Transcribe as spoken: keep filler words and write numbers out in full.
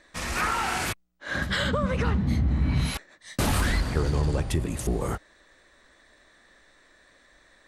Oh my god! Paranormal Activity four.